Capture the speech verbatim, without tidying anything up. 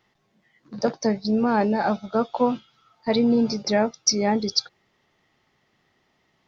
Dr Byimana avuga ko hari n'indi draft yanditswe